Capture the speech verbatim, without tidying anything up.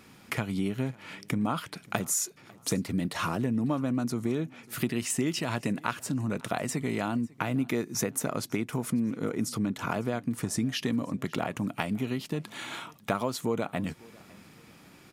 Karriere gemacht als sentimentale Nummer, wenn man so will. Friedrich Silcher hat in den achtzehnhundertdreißiger Jahren einige Sätze aus Beethoven äh, Instrumentalwerken für Singstimme und Begleitung eingerichtet. Daraus wurde eine